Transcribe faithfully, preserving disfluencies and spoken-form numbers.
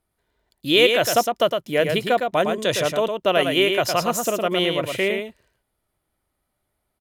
एकसप्तत्यधिकपञ्चशतोत्तरएकसहस्रतमे वर्षे